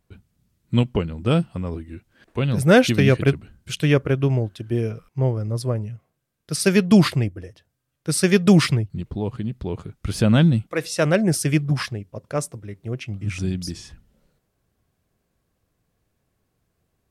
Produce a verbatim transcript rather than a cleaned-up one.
Ну, понял, да, аналогию? Понял? Ты знаешь, что я, при... что я придумал тебе новое название? Ты соведушный, блядь. Ты соведушный. Неплохо, неплохо. Профессиональный? Профессиональный соведушный. Подкаста, блядь, не очень бежит. Заебись.